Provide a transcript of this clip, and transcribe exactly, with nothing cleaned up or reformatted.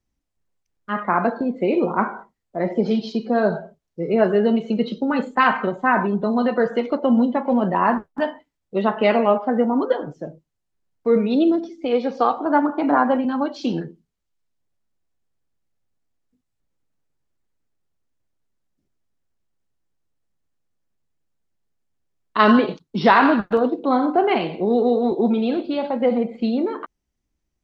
Acaba que, sei lá, parece que a gente fica. Eu, às vezes eu me sinto tipo uma estátua, sabe? Então, quando eu percebo que eu estou muito acomodada, eu já quero logo fazer uma mudança. Por mínima que seja, só para dar uma quebrada ali na rotina. A me- já mudou de plano também. O, o, o menino que ia fazer medicina